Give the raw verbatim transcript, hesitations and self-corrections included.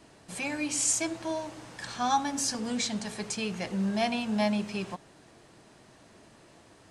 Very simple, common solution to fatigue that many, many people